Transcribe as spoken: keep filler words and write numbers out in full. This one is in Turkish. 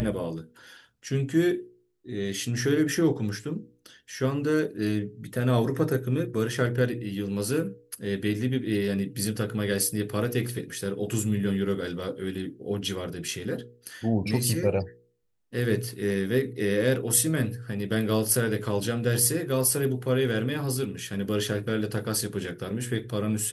bağlı. Çünkü e, şimdi şöyle bir şey okumuştum. Şu anda e, bir tane Avrupa takımı Barış Alper Yılmaz'ı e, belli bir e, yani bizim takıma gelsin diye para teklif etmişler. otuz milyon euro galiba, öyle o civarda bir şeyler. Oo, çok iyi Neyse, para. evet, e, ve eğer Osimhen hani ben Galatasaray'da kalacağım derse Galatasaray bu parayı vermeye hazırmış. Hani Barış Alper'le takas yapacaklarmış ve paranın